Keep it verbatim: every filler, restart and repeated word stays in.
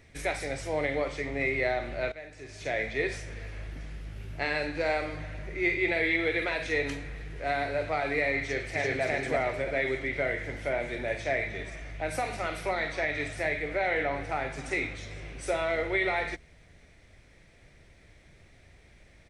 Discussing this morning, watching the um, Aventus changes, and um, you, you know, you would imagine uh, that by the age of ten, eleven, twelve that they would be very confirmed in their changes. And sometimes flying changes take a very long time to teach, so we like to